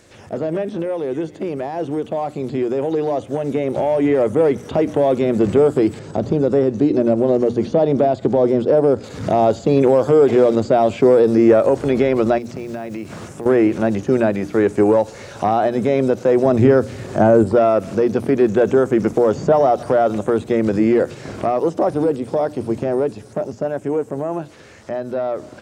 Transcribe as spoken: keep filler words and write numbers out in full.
As I mentioned earlier, this team, as we're talking to you, they've only lost one game all year, a very tight ball game to Durfee, a team that they had beaten in one of the most exciting basketball games ever uh, seen or heard here on the South Shore in the uh, opening game of nineteen ninety-three, ninety-two ninety-three, if you will, uh, and a game that they won here as uh, they defeated uh, Durfee before a sellout crowd in the first game of the year. Uh, let's talk to Reggie Clark if we can. Reggie, front and center, if you would, for a moment. And uh,